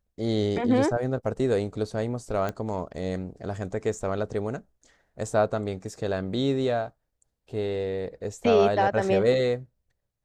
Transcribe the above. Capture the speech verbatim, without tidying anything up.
Y, y yo Ujú. estaba viendo el partido, e incluso ahí mostraban como em, la gente que estaba en la tribuna, estaba también que es que la Nvidia, que Sí, estaba el estaba también. R G B,